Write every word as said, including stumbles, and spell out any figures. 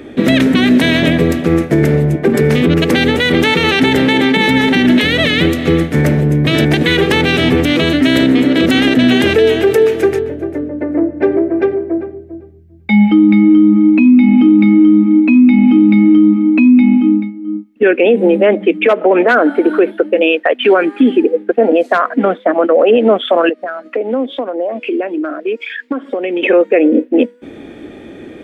Gli organismi viventi più abbondanti di questo pianeta, i più antichi di questo pianeta, non siamo noi, non sono le piante, non sono neanche gli animali, ma sono i microrganismi.